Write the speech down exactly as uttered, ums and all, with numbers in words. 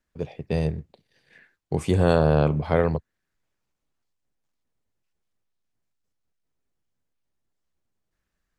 الحيتان، وفيها البحيرة المتوسطة.